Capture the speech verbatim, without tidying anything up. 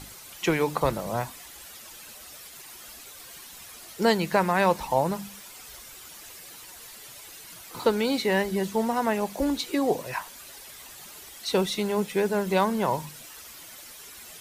就有可能啊。那你干嘛要逃呢？很明显，野猪妈妈要攻击我呀。小犀牛觉得两鸟